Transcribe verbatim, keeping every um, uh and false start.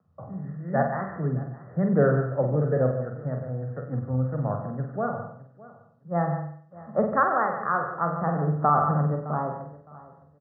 mm-hmm. that actually hinders a little bit of your campaigns for influencer marketing as well. Yeah. It's kind of like I, I was having these thoughts and I'm just like,